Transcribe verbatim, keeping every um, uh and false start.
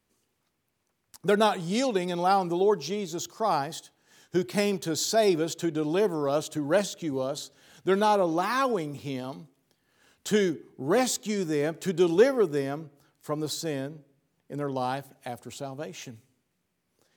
They're not yielding and allowing the Lord Jesus Christ, who came to save us, to deliver us, to rescue us, they're not allowing Him to rescue them, to deliver them from the sin in their life after salvation.